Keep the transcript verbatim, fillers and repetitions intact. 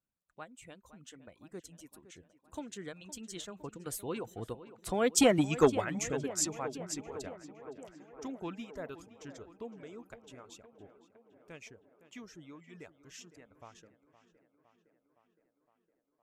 完全控制每一个经济组织，控制人民经济生活中的所有活动，从而建立一个完全的计划经济国家。中国历代的统治者都没有敢这样想过，但是就是由于两个事件的发生，